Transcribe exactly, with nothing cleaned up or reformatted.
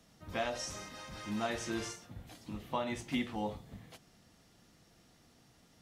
best, the nicest, and the funniest people